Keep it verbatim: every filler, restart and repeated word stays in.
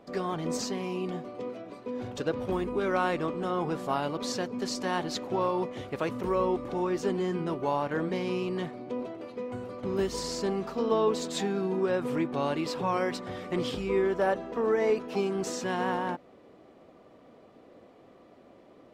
gone insane, to the point where I don't know if I'll upset the status quo if I throw poison in the water main. Listen close to everybody's heart and hear that breaking sound.